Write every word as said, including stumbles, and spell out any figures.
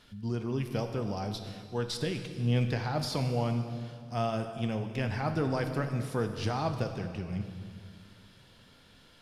literally felt their lives were at stake. And to have someone, uh, you know, again, have their life threatened for a job that they're doing,